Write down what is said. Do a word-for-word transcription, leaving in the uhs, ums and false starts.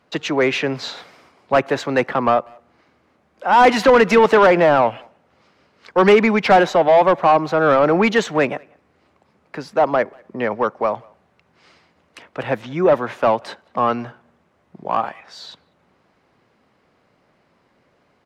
situations like this when they come up. I just don't want to deal with it right now. Or maybe we try to solve all of our problems on our own and we just wing it, because that might, you know, work well. But have you ever felt unwise?